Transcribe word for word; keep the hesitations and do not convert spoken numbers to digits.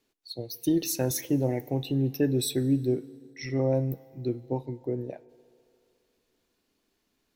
Son style s'inscrit dans la continuité de celui de Joan de Borgonya.